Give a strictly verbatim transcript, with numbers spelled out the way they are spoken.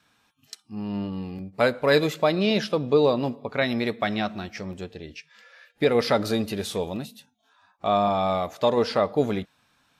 Пройдусь по ней, чтобы было, ну, по крайней мере, понятно, о чем идет речь. Первый шаг – заинтересованность. Второй шаг – увлечение.